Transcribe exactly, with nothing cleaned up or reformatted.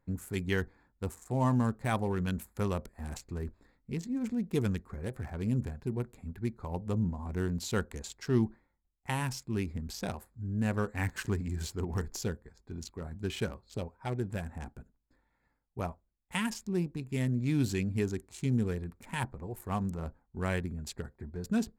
figure, the former cavalryman Philip Astley is usually given the credit for having invented what came to be called the modern circus. True, Astley himself never actually used the word circus to describe the show. So how did that happen? Well, Astley began using his accumulated capital from the riding instructor business